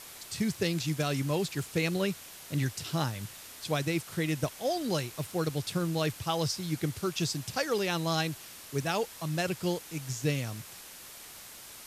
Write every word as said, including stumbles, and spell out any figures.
two things you value most, your family and your time. That's why they've created the only affordable term life policy you can purchase entirely online without a medical exam.